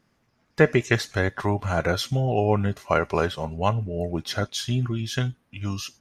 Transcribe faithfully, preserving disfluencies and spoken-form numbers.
The biggest bedroom had a small ornate fireplace on one wall which had seen recent use.